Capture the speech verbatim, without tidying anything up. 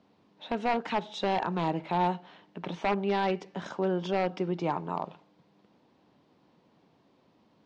Rhyfel Cartref America, y Brythoniaid, y Chwyldro Diwydiannol.